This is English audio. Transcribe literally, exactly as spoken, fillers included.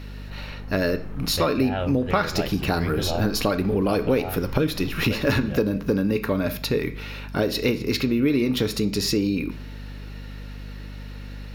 Uh, slightly yeah, more plasticky like cameras and slightly more lightweight for the postage yeah. than, a, than a Nikon F two. Uh, it's, it, it's going to be really interesting to see